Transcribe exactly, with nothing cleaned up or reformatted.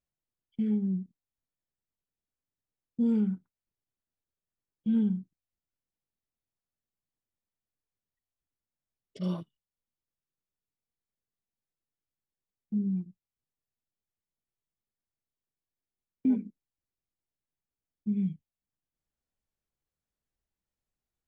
うん、うん、うん。と、うん、うん、うん。